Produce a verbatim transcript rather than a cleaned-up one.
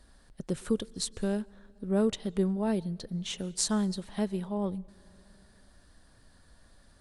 At the foot of the spur, the road had been widened and showed signs of heavy hauling.